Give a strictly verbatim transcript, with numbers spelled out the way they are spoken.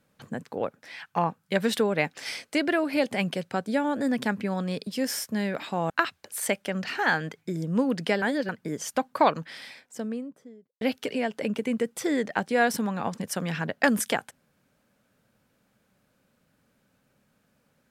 vattnet går. Ja, jag förstår det. Det beror helt enkelt på att jag, Nina Campioni, just nu har app second hand i Modgallerian i Stockholm. Så min tid räcker helt enkelt inte tid att göra så många avsnitt som jag hade önskat.